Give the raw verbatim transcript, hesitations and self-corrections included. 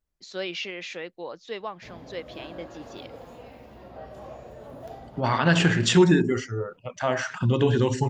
所以是水果最旺盛、最便宜的季节。哇，那确实秋季就是它它是很多东西都丰